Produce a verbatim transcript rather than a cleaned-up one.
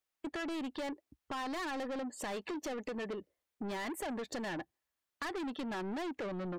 ത്തോടെ ഇരിക്കാൻ പല ആളുകളും സൈക്കിൾ ചവിട്ടുന്നതിൽ ഞാൻ സന്തുഷ്ടനാണ്. അതെനിക്ക് നന്നായി തോന്നുന്നു.